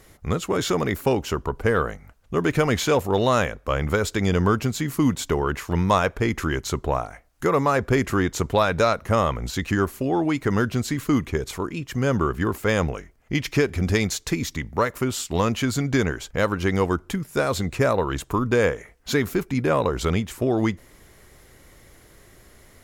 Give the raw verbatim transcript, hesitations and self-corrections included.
And that's why so many folks are preparing. They're becoming self-reliant by investing in emergency food storage from My Patriot Supply. Go to my patriot supply dot com and secure four-week emergency food kits for each member of your family. Each kit contains tasty breakfasts, lunches, and dinners, averaging over two thousand calories per day. Save fifty dollars on each four-week